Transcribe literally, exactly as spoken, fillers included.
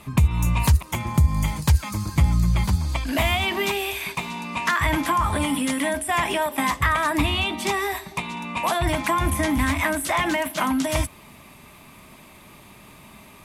Maybe I am calling you to tell you that I need you. Will you come tonight and save me from this?